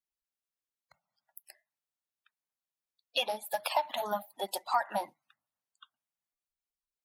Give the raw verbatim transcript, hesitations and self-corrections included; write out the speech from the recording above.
It is the capital of the department.